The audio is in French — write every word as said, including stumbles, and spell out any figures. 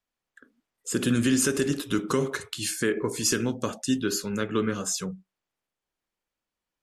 C'est une ville-satellite de Cork qui fait officiellement partie de son agglomération.